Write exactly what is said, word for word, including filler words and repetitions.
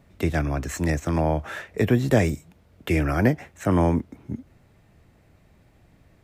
ていたのはですね、その江戸時代っていうのはね、その